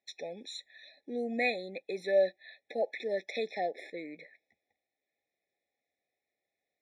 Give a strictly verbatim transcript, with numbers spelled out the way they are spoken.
restaurants, lo mein is a popular takeout food.